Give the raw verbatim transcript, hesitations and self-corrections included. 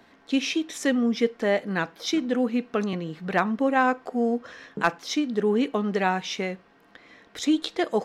Těšit se můžete na tři druhy plněných bramboráků a tři druhy ondráše. Přijďte